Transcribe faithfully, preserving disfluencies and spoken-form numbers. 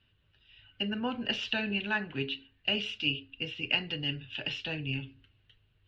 In the modern Estonian language, Eesti is the endonym for Estonia.